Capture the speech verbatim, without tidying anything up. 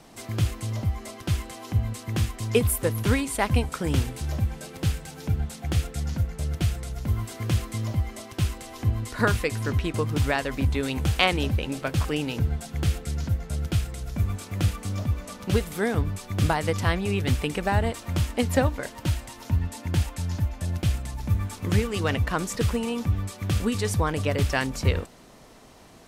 It's the three-second clean. Perfect for people who'd rather be doing anything but cleaning. With Vroom, by the time you even think about it, it's over. Really, when it comes to cleaning, we just want to get it done too.